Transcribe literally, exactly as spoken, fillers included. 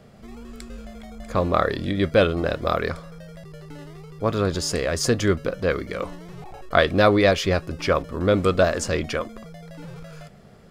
Calamari, you, you're better than that, Mario. What did I just say? I said you're better. There we go. Alright, now we actually have to jump. Remember, that is how you jump.